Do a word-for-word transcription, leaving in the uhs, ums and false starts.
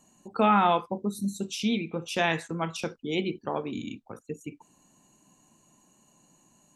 Poca poco senso civico c'è, sul marciapiedi trovi qualsiasi co